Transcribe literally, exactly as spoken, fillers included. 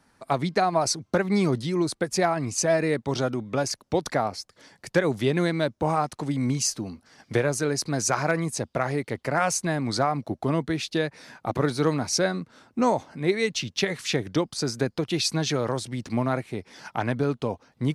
A vítám vás u prvního dílu speciální série pořadu Blesk Podcast, kterou věnujeme pohádkovým místům. Vyrazili jsme za hranice Prahy ke krásnému zámku Konopiště a proč zrovna sem? No, největší Čech všech dob se zde totiž snažil rozbít monarchy a nebyl to nikdo